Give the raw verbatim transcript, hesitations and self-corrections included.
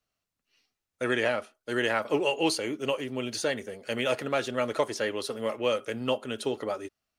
They really have. They really have. Also, they're not even willing to say anything. I mean, I can imagine around the coffee table or something at work, they're not going to talk about these